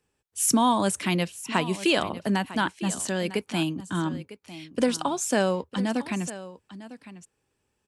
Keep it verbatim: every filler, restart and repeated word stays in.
small is kind of small how you feel, kind of and that's not necessarily a good thing. Um, but there's also another kind of another kind of